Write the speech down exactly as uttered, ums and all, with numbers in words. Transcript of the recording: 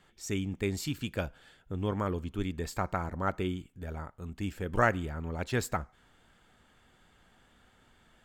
se intensifică în urma loviturii de stat a armatei de la întâi februarie anul acesta.